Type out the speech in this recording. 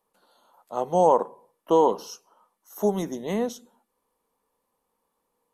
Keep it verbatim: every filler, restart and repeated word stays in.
Amor, tos, fum i diners,